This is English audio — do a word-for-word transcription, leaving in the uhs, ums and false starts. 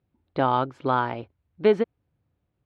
Dogs lie. Visit